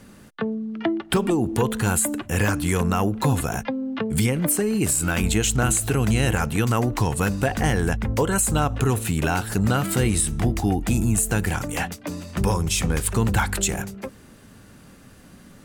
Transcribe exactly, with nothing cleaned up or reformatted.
To był podcast Radionaukowe. Więcej znajdziesz na stronie radionaukowe kropka pe el oraz na profilach na Facebooku i Instagramie. Bądźmy w kontakcie.